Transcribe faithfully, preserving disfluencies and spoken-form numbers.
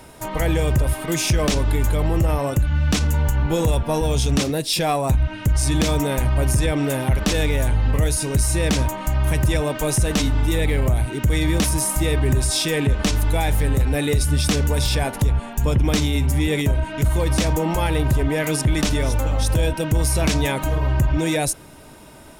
пролетов, хрущевок и коммуналок было положено начало. Зеленая подземная артерия бросила семя, хотела посадить дерево, и появился стебель из щели в кафеле на лестничной площадке под моей дверью. И хоть я был маленьким, я разглядел, что это был сорняк, но я